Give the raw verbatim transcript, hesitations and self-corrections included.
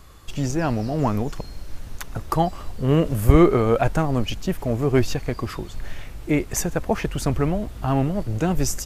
Utiliser à un moment ou un autre quand on veut euh, atteindre un objectif, quand on veut réussir quelque chose. Et cette approche est tout simplement à un moment d'investir